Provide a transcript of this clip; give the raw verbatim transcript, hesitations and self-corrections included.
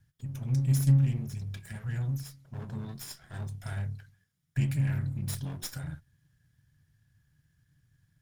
Die Punktdisziplinen sind Aerials, Hurdles, Halfpipe, Big Air und Slopestyle.